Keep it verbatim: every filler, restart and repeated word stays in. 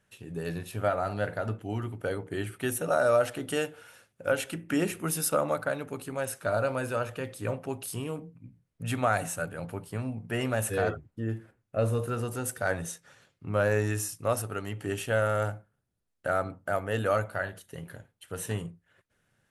E daí a gente vai lá no mercado público, pega o peixe, porque sei lá, eu acho que aqui é, eu acho que peixe por si só é uma carne um pouquinho mais cara, mas eu acho que aqui é um pouquinho demais, sabe? É um pouquinho bem mais caro Sei. que as outras outras carnes. Mas, nossa, pra mim peixe é a, é a, é a melhor carne que tem, cara. Tipo assim.